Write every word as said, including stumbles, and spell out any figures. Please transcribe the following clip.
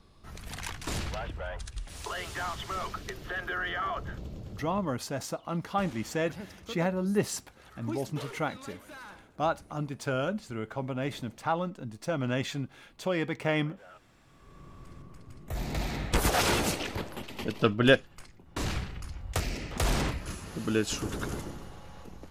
Flashbang. Laying down smoke. Incendiary out. Drama assessor unkindly said she had a lisp and wasn't attractive. But undeterred, through a combination of talent and determination, Toya became... Это, бля... Это, блядь, шутка.